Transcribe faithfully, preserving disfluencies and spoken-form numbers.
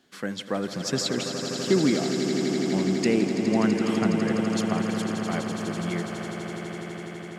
Friends, brothers, and sisters, here we are on day one hundred of this podcast with the Bible for the year